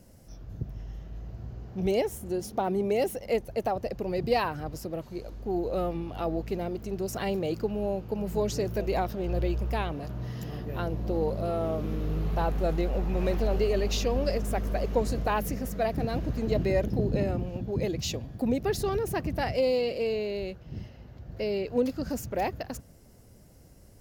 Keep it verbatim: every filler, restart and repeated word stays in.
Mes, dus para mim mes, é é para mim viajar, sobre que um a work na meeting dos ai mei como como voorzitter da algemene rekenkamer. Anto um dat de op momento na de eleição, exacta consultatiegesprekken dan que tinha ver com um com eleição. Com minha pessoa, sabe que tá é é é único gesprek.